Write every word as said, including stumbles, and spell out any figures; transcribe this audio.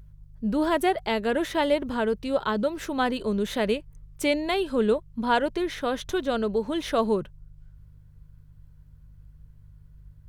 দুহাজার এগারো সালের ভারতীয় আদমশুমারি অনুসারে, চেন্নাই হল ভারতের ষষ্ঠ জনবহুল শহর।